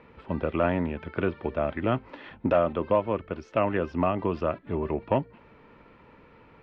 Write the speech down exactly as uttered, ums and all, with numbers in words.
Von der Leyen je takrat poudarila, da dogovor predstavlja zmago za Evropo,